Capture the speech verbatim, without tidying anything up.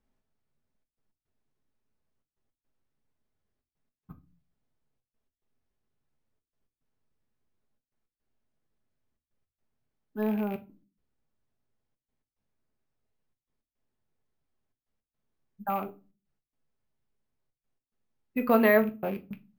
Aham. Nossa, ficou nervosa.